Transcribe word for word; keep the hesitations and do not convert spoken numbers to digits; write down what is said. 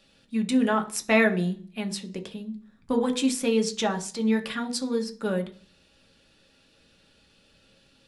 "You do not spare me," answered the king, "but what you say is just, and your counsel is good."